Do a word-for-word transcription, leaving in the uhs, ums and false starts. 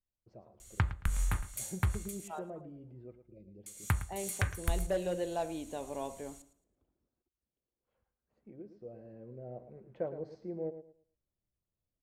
cos'altro. Non si finisce mai di, di sorprendersi. Eh, infatti, ma è il bello della vita proprio. Sì, questo è una, cioè uno stimolo